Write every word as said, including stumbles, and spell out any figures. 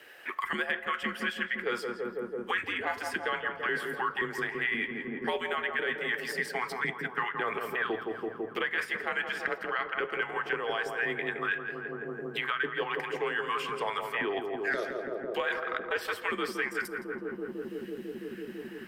from the head coaching position, because when do you have to sit down your players before a game and say, hey, probably not a good idea if you see someone's cleat to throw it down the field. But I guess you kind of just have to wrap it up in a more generalized thing, and that you got to be able to control your emotions on the field. But that's just one of those things that's